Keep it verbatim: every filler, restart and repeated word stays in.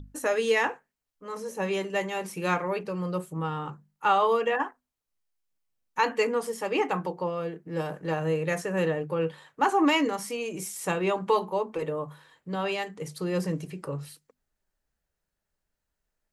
sabía, no se sabía el daño del cigarro y todo el mundo fumaba. Ahora, antes no se sabía tampoco la- las desgracias del alcohol. Más o menos sí sabía un poco, pero no habían estudios científicos.